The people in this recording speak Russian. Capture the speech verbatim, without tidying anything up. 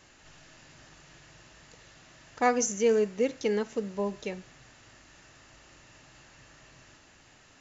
как сделать дырки на футболке